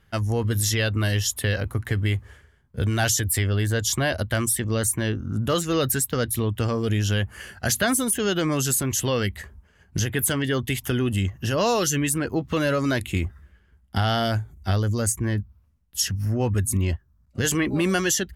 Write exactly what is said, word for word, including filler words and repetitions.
a vôbec žiadne ešte ako keby naše civilizačné a tam si vlastne dosť veľa cestovateľov to hovorí, že až tam som si uvedomil, že som človek. Že keď som videl týchto ľudí, že ó, že my sme úplne rovnakí. A, ale vlastne vôbec nie. Vieš, my, my máme všetko,